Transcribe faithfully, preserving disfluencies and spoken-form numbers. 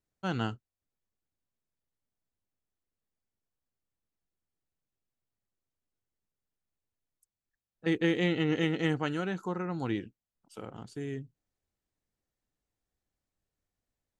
Buena. En, en- en- en- en español es correr o morir. O sea, así.